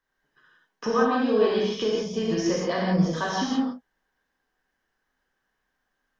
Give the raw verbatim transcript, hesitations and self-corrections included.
Pour améliorer l'efficacité de cette administration,